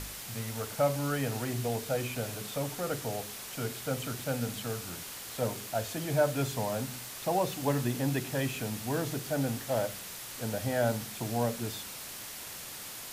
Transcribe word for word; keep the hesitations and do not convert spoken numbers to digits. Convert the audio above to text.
the recovery and rehabilitation that's so critical to extensor tendon surgery. So I see you have this on. Tell us what are the indications, where's the tendon cut in the hand to warrant this